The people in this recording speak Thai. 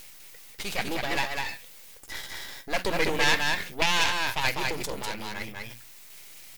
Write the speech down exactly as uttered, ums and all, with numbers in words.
พี่แคปรูปไปแล้วแล้วตุนไปดูนะว่าไฟล์ที่ตุนส่งมามีไหม